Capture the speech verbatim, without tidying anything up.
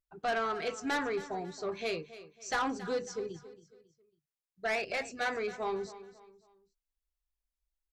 But um, it's memory foam, so hey, sounds good to me, right? It's memory foam.